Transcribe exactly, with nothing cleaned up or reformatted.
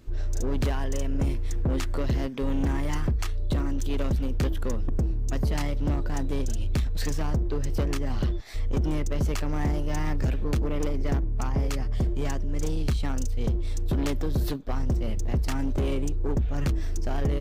उजाले में मुझको है ढूंढाया, चांद की रोशनी तुझको अच्छा एक मौका देगी, उसके साथ तू है चल जा। इतने पैसे कमाएगा, घर को पूरे ले जा पाएगा, याद मेरी शान से सुन ले तो जुबान से, पहचान तेरी ऊपर साले